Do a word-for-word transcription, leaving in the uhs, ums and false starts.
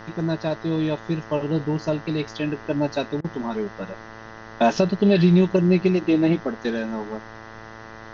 करना चाहते हो या फिर फर्दर दो साल के लिए एक्सटेंड करना चाहते हो वो तुम्हारे ऊपर है। पैसा तो तुम्हें रिन्यू करने के लिए देना ही पड़ते रहना होगा।